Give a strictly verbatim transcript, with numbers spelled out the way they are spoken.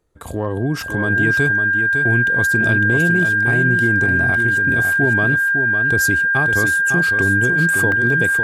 Croix-Rouge kommandierte, und aus den allmählich eingehenden Nachrichten erfuhr man, dass sich Athos zur Stunde im Fort l'Évêque